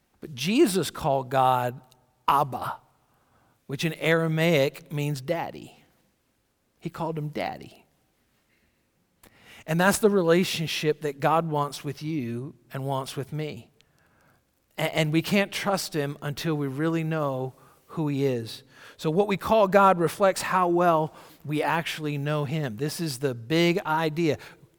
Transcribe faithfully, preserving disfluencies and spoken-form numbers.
But Jesus called God Abba, which in Aramaic means daddy. He called him daddy. And that's the relationship that God wants with you and wants with me. And we can't trust him until we really know who he is. So what we call God reflects how well we actually know him. This is the big idea.